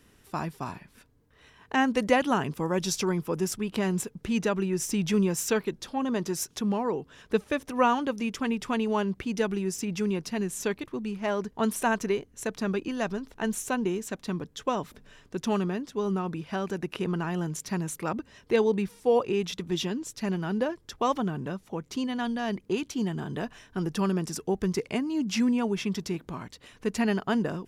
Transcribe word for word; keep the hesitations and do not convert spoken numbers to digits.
five five. And the deadline for registering for this weekend's P W C Junior Circuit Tournament is tomorrow. The fifth round of the twenty twenty-one P W C Junior Tennis Circuit will be held on Saturday, September eleventh and Sunday, September twelfth. The tournament will now be held at the Cayman Islands Tennis Club. There will be four age divisions, ten and under, twelve and under, fourteen and under, and eighteen and under, and the tournament is open to any junior wishing to take part. The ten and under